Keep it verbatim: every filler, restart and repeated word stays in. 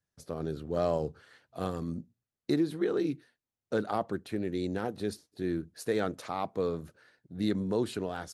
on as well. Um, it is really an opportunity not just to stay on top of the emotional aspect